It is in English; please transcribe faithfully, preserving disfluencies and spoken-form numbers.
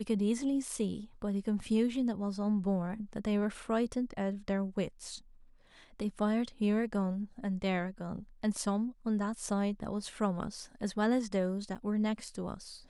We could easily see by the confusion that was on board that they were frightened out of their wits. They fired here a gun and there a gun, and some on that side that was from us, as well as those that were next to us.